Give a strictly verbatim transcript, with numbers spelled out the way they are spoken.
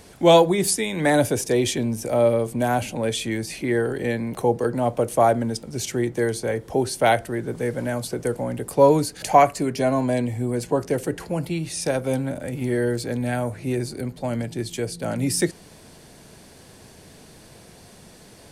Well, we've seen manifestations of national issues here in Cobourg, not but five minutes up the street. There's a post factory that they've announced that they're going to close. Talked to a gentleman who has worked there for twenty-seven years, and now his employment is just done. He's six.